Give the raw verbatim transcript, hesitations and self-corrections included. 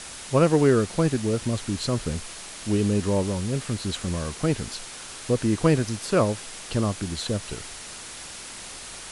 Whatever we are acquainted with must be something. We may draw wrong inferences from our acquaintance, but the acquaintance itself cannot be deceptive.